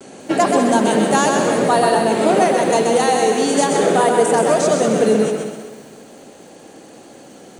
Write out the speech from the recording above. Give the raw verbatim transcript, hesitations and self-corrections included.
Fundamental para la mejora de la calidad de vida, para el desarrollo de emprendimiento.